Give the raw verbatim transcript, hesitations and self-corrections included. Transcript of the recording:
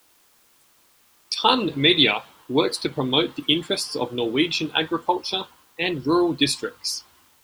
Tun Media works to promote the interests of Norwegian agriculture and rural districts.